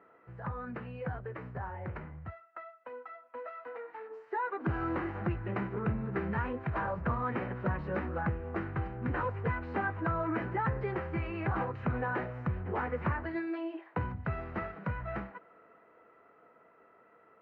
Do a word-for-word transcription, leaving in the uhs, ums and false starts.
On the other side, Server blues sweeping through the night, I'll gone in a flash of light. No snapshots, no redundancy, all true nights. Why this happened to me?